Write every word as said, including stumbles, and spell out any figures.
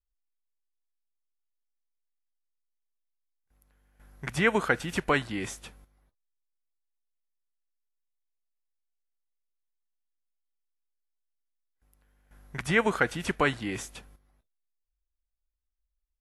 Где вы хотите поесть? Где вы хотите поесть?